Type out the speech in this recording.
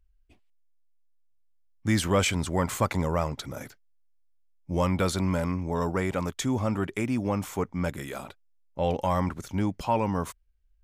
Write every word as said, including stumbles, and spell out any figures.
These Russians weren't fucking around tonight. One dozen men were arrayed on the two hundred eighty-one foot mega yacht, all armed with new polymer